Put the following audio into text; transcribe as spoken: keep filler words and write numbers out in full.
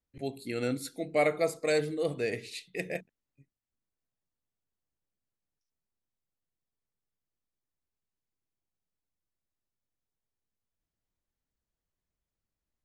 Um pouquinho, né? Não se compara com as praias do Nordeste.